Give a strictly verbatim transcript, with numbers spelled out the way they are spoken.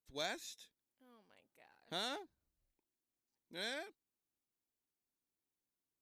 West? Oh, my gosh. Huh? Eh?